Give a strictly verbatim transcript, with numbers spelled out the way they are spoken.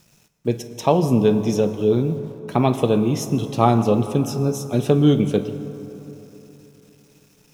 Mit Tausenden dieser Brillen kann man vor der nächsten totalen Sonnenfinsternis ein Vermögen verdienen.